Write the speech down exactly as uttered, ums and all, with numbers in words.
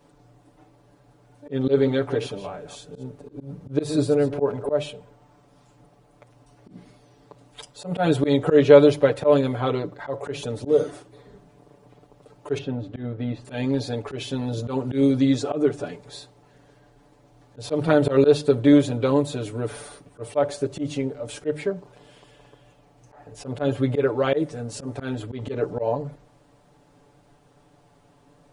in living their Christian lives? This is an important question. Sometimes we encourage others by telling them how to how Christians live. Christians do these things and Christians don't do these other things. And sometimes our list of do's and don'ts is ref, reflects the teaching of Scripture. And sometimes we get it right and sometimes we get it wrong.